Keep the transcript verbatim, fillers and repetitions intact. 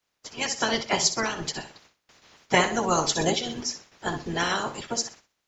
He had studied Esperanto, then the world's religions, and now it was